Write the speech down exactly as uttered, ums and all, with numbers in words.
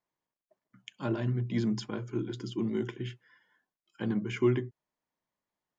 Allein mit diesem Zweifel ist es unmöglich, einem Beschuldigten